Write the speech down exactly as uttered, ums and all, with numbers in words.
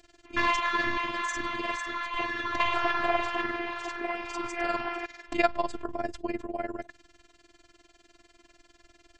The app also provides waiver wire rec